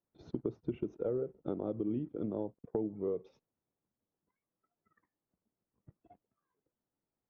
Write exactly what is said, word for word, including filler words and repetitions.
superstitious Arab, and I believe in our proverbs.